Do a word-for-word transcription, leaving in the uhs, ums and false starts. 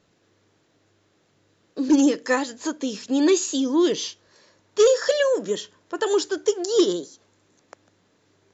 Мне кажется, ты их не насилуешь. Ты их любишь, потому что ты гей.